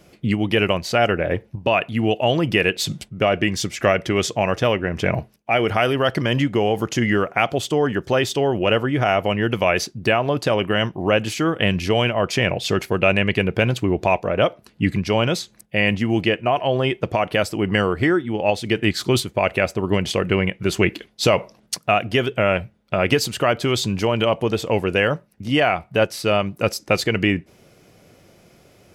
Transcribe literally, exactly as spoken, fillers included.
you will get it on Saturday, but you will only get it by being subscribed to us on our Telegram channel. I would highly recommend you go over to your Apple Store, your Play Store, whatever you have on your device, download Telegram, register, and join our channel. Search for Dynamic Independence. We will pop right up. You can join us, and you will get not only the podcast that we mirror here, you will also get the exclusive podcast that we're going to start doing this week. So uh, give uh, uh, get subscribed to us and join up with us over there. Yeah, that's um, that's that's going to be...